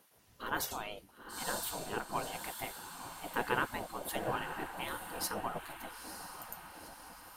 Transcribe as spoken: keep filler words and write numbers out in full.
Arazoei erantzun beharko liekete eta Garapen Kontseiluaren bermea izango lukete.